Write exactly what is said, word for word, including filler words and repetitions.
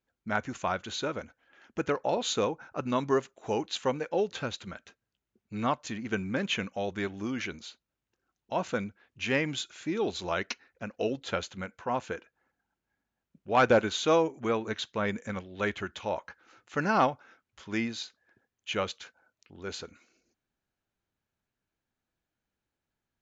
Matthew five to seven. But there are also a number of quotes from the Old Testament, not to even mention all the allusions. Often, James feels like an Old Testament prophet. Why that is so, we'll explain in a later talk. For now, please just listen.